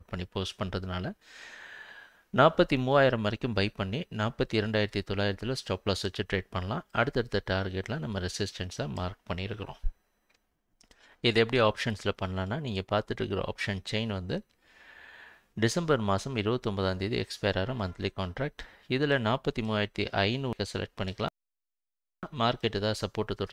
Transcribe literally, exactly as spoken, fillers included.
பண்ணி போஸ்ட் பண்ணுறதுனால நாற்பத்தி மூவாயிரம் வரைக்கும் பை பண்ணி நாற்பத்தி இரண்டாயிரத்தி தொள்ளாயிரத்தில் ஸ்டாப் லாஸ் வச்சு ட்ரேட் பண்ணலாம். அடுத்தடுத்த டார்கெட்டில் நம்ம ரெசிஸ்டன்ஸை மார்க் பண்ணியிருக்கிறோம். இது எப்படி ஆப்ஷன்ஸில் பண்ணலான்னா, நீங்கள் பார்த்துட்டு இருக்கிற ஆப்ஷன் செயின் வந்து டிசம்பர் மாதம் இருபத்தொம்பதாம் தேதி எக்ஸ்பயர் ஆகிற மந்த்லி கான்ட்ராக்ட். இதில் நாற்பத்தி மூவாயிரத்தி ஐநூறு செலக்ட் பண்ணிக்கலாம். மார்க்கெட் ஏதாவது சப்போர்ட்டு தொட்டு